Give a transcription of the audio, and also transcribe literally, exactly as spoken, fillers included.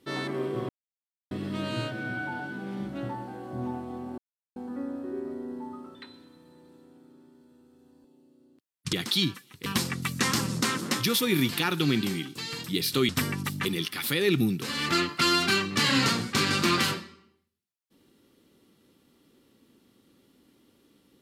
Y aquí, yo soy Ricardo Mendivil y estoy en el Café del Mundo.